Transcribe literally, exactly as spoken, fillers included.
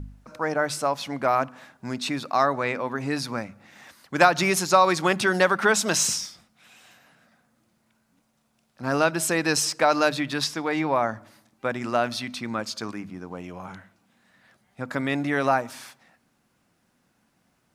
separate ourselves from God when we choose our way over his way. Without Jesus, it's always winter, never Christmas. And I love to say this, God loves you just the way you are, but he loves you too much to leave you the way you are. He'll come into your life